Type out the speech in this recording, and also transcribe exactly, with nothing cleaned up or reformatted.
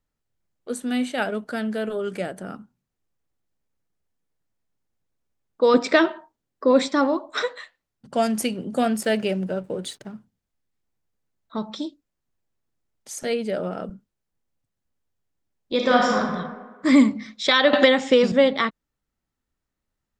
उसमें शाहरुख खान का रोल क्या था? कोच का। कोच था वो। कौन सी कौन सा गेम का कोच था? हॉकी। सही जवाब। ये तो आसान था। शाहरुख मेरा फेवरेट एक्टर।